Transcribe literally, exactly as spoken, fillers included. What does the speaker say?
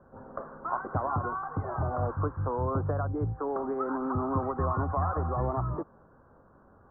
Tavaro, eh, questo si era detto che non, non lo potevano fare, dovevano aspettare.